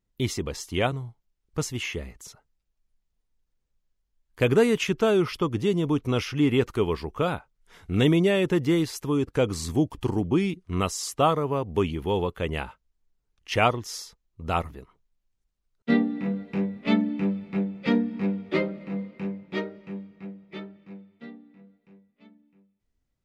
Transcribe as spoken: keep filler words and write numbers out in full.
и Себастьяну посвящается. Когда я читаю, что где-нибудь нашли редкого жука, на меня это действует как звук трубы на старого боевого коня. Чарльз Дарвин.